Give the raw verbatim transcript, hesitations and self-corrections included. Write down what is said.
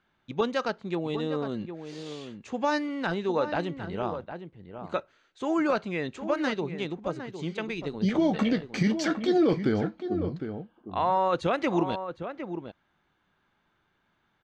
이번작 같은 경우에는, 이번작 같은 경우에는 초반 난이도가 초반 낮은 편이라, 난이도가 낮은 편이라. 그러니까 소울류 같은 경우에는 초반 난이도가 굉장히 높아서 그 진입장벽이 되거든요. 이거 근데 길 찾기는 어때요? 찾기는 어때요? 아, 저한테 물으면, 아, 저한테 물으면.